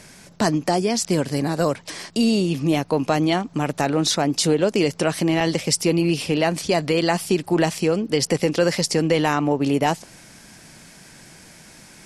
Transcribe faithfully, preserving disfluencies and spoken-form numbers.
pantallas de ordenador. Y me acompaña Marta Alonso Anchuelo, directora general de Gestión y Vigilancia de la Circulación de este Centro de Gestión de la Movilidad.